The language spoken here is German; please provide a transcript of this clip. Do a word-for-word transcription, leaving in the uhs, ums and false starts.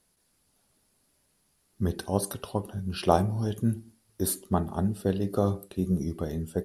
Mit ausgetrockneten Schleimhäuten ist man anfälliger gegenüber Infektionen.